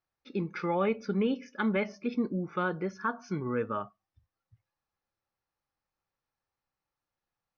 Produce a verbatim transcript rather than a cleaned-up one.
in Troy zunächst am westlichen Ufer des Hudson River.